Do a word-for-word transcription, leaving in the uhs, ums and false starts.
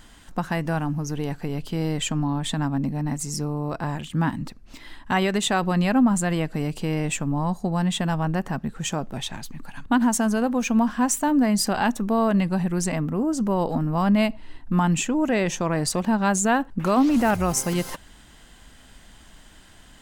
بخیر دارم حضور یکی یکی شما شنوندگان عزیز و ارجمند. اعیاد شعبانیه را محضر یکی یکی شما خوبان شنونده تبریک و شاد باش عرض می‌کنم. من حسن زاده با شما هستم در این ساعت با نگاه روز امروز با عنوان منشور شورای صلح غزه گامی در راستای